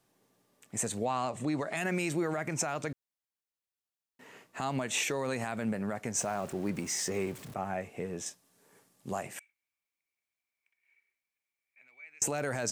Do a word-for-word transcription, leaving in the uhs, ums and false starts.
He says, while if we were enemies, we were reconciled to God, how much surely having been reconciled will we be saved by his life? And the way this letter has